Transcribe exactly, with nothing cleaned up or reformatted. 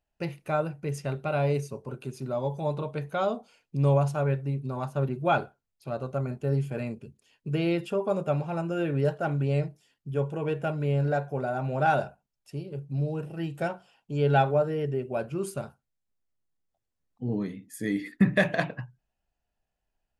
pescado especial para eso, porque si lo hago con otro pescado, no va a saber, di- no va a saber igual, será totalmente diferente. De hecho, cuando estamos hablando de bebidas también, yo probé también la colada morada, ¿sí? Es muy rica y el agua de, de guayusa. Uy, sí.